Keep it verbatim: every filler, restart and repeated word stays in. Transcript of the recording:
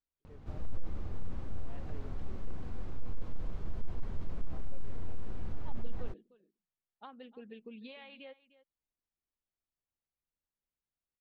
हाँ बिल्कुल, हाँ बिल्कुल बिल्कुल ये आइडिया